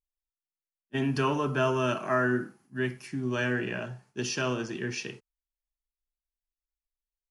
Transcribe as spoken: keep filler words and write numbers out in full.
In Dolabella auricularia, the shell is ear-shaped.